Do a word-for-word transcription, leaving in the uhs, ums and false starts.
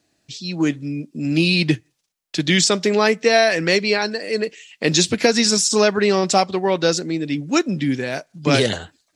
he would need to do something like that. And maybe I, and, and just because he's a celebrity on top of the world doesn't mean that he wouldn't do that. But yeah.